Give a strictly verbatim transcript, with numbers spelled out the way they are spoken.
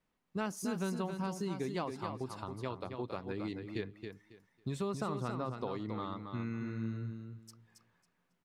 那四分钟它是一个要长不长要短不短的一个影片，你说上传到抖音吗？嗯，